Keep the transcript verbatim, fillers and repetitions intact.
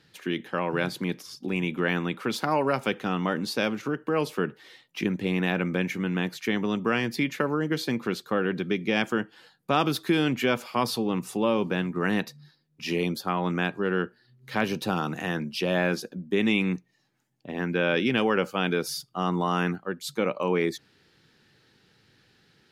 Street, Carl Rasmussen, Laney Granley, Chris Howell, Rafikon, Martin Savage, Rick Brailsford, Jim Payne, Adam Benjamin, Max Chamberlain, Brian T., Trevor Ingerson, Chris Carter, The Big Gaffer, Bob Ascoon, Jeff Hustle and Flo, Ben Grant, James Holland, Matt Ritter, Kajetan, and Jazz Binning. And uh, you know where to find us online, or just go to O A's.